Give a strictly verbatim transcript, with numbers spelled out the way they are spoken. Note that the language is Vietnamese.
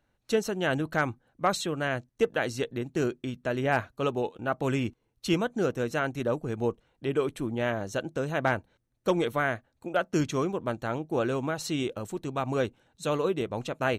Trên sân nhà Nou Camp, Barcelona tiếp đại diện đến từ Italia, câu lạc bộ Napoli, chỉ mất nửa thời gian thi đấu của hiệp một để đội chủ nhà dẫn tới hai bàn. Công nghệ vê a rờ cũng đã từ chối một bàn thắng của Leo Messi ở phút thứ ba mươi do lỗi để bóng chạm tay.